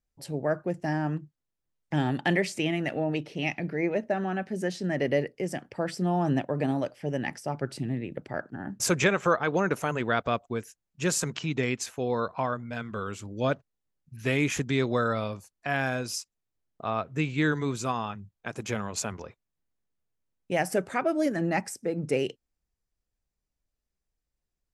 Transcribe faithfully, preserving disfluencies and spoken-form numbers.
to work with them, um, understanding that when we can't agree with them on a position, that it isn't personal and that we're going to look for the next opportunity to partner. So Jennifer, I wanted to finally wrap up with just some key dates for our members, what they should be aware of as uh, the year moves on at the General Assembly. Yeah, so probably the next big date